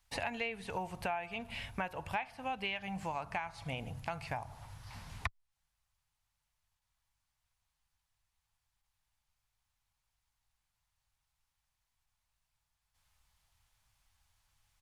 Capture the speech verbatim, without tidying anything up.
en levensovertuiging met oprechte waardering voor elkaars mening. Dank u wel.